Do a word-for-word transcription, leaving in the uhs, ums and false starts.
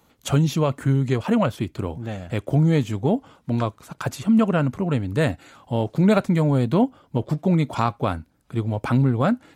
전시와 교육에 활용할 수 있도록 네. 공유해주고 뭔가 같이 협력을 하는 프로그램인데 어, 국내 같은 경우에도 뭐 국공립과학관 그리고 뭐 박물관